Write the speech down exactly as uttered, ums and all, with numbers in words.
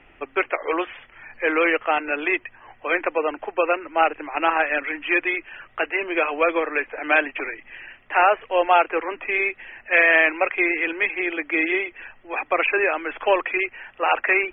birta culus ee loo yaqaan lead oo inta badan ku badan maartay macnaha in rinjiyadii qadiimiga hawaaga hor la isticmaali jiray taas oo maartay runtii markii ilmihii la geeyay waxbarashadii ama iskoolkii la arkay